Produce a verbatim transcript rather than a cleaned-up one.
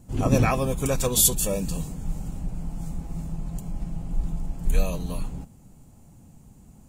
هذه العظمة كلها بالصدفة عندهم. يا الله.